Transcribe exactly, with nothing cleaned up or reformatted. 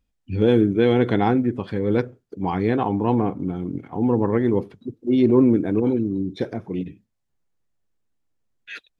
فاهم ازاي؟ وانا كان عندي تخيلات معينه عمرها ما ما- عمر ما الراجل وفق لي اي لون من الوان الشقه كلها.